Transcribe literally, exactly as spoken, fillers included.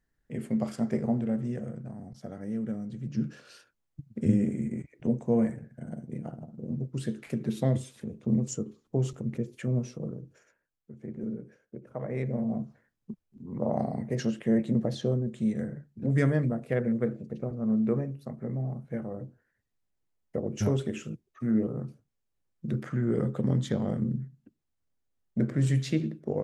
et font partie intégrante de la vie euh, d'un salarié ou d'un individu. Et donc, ouais, euh, il y a beaucoup cette quête de sens que tout le monde se pose comme question sur le, le fait de, de travailler dans, dans quelque chose que- qui nous passionne, qui, euh, ou bien même acquérir de nouvelles compétences dans notre domaine, tout simplement, faire, euh, faire autre chose, quelque chose de plus, euh, de plus euh, comment dire, euh, de plus utile pour,